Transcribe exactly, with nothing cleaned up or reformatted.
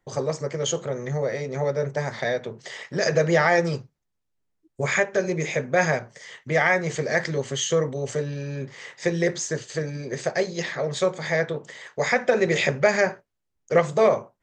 وخلصنا كده شكرا ان هو ايه، ان هو ده انتهى حياته. لا، ده بيعاني. وحتى اللي بيحبها بيعاني في الاكل وفي الشرب وفي ال... في اللبس، في ال... في اي ح- انشطه في حياته. وحتى اللي بيحبها رفضاه.